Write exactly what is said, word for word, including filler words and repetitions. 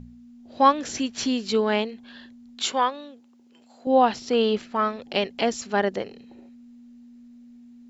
Huang Shiqi Joan, Chuang Hsueh Fang, and S Varathan.